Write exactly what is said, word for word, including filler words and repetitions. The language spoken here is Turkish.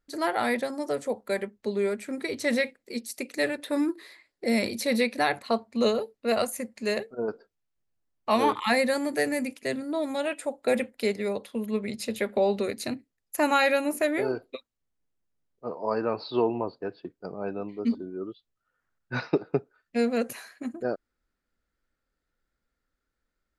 ayranı da çok garip buluyor. Çünkü içecek içtikleri tüm, eee, içecekler tatlı ve asitli Evet, ama evet. ayranı denediklerinde onlara çok garip geliyor tuzlu bir içecek olduğu için. Sen ayranı seviyor Evet. musun? A- Ayransız olmaz gerçekten. Ayranı da seviyoruz. Evet. Ya